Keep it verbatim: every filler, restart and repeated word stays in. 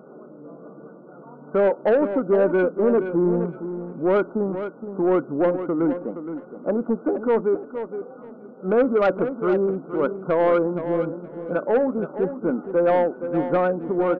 So all together in a team working towards one solution. And you can think of it maybe like a fridge or a car engine. And all these systems, they all designed to work